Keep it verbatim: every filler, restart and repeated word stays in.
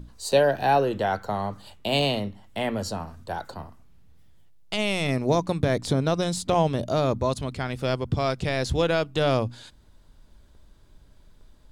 sarah alley dot com, and amazon dot com. And welcome back to another installment of Baltimore County Forever Podcast. What up, though?